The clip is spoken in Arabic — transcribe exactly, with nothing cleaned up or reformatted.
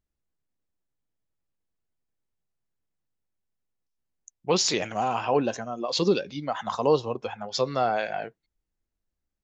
بص يعني، ما هقول لك انا الاقصاد القديمه، احنا خلاص برضو احنا وصلنا